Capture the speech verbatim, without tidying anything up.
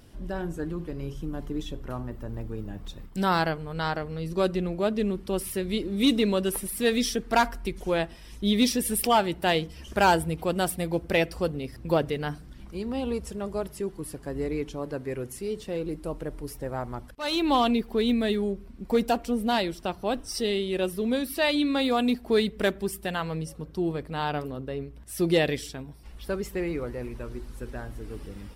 Dan zaljubljenih imate više prometa nego inače. Naravno, naravno. Iz godine u godinu to se vi, vidimo da se sve više praktikuje i više se slavi taj praznik od nas nego prethodnih godina. Imaju li Crnogorci ukusa kad je riječ o odabiru cvijeća ili to prepuste vama? Pa ima onih koji imaju, koji tačno znaju šta hoće i razumeju se, a ima i onih koji prepuste nama, mi smo tu uvek naravno da im sugerišemo. Što biste vi voljeli dobiti za dan zaljubljenih?